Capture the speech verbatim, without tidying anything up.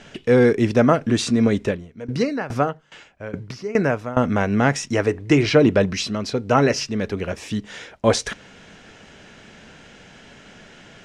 euh, évidemment, le cinéma italien. Mais bien avant, euh, bien avant Mad Max, il y avait déjà les balbutiements de ça dans la cinématographie australienne.